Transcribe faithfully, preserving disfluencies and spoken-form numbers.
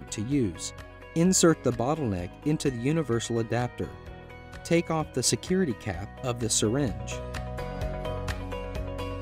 to use. Insert the bottleneck into the universal adapter. Take off the security cap of the syringe.